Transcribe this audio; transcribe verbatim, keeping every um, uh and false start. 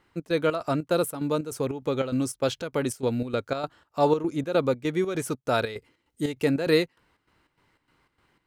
ಸ್ವಾತಂತ್ರ್ಯಗಳ ಅಂತರಸಂಬಂಧ ಸ್ವರೂಪಗಳನ್ನು ಸ್ಪಷ್ಟಪಡಿಸುವ ಮೂಲಕ ಅವರು ಇದರ ಬಗ್ಗೆ ವಿವರಿಸುತ್ತಾರೆ, ಏಕೆಂದರೆ